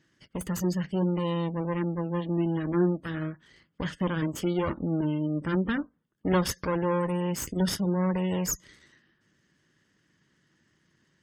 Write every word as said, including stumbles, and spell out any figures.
Esta sensación de volver a envolverme en la manta y hacer ganchillo me encanta. Los colores, los olores.